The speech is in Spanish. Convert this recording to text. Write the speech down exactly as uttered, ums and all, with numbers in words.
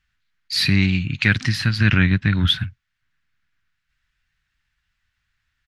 Sí, ¿y qué artistas de reggae te gustan?